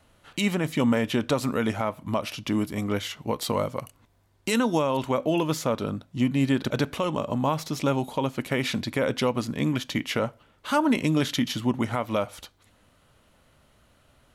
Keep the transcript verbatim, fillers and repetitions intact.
even if your major doesn't really have much to do with English whatsoever. In a world where all of a sudden you needed a diploma or master's level qualification to get a job as an English teacher, how many English teachers would we have left?